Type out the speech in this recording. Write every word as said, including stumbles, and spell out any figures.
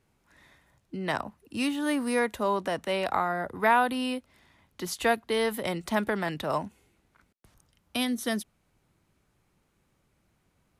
No, usually we are told that they are rowdy, destructive, and temperamental. And since